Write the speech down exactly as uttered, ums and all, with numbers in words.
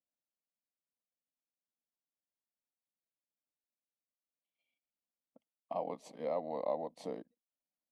I would say I would I would take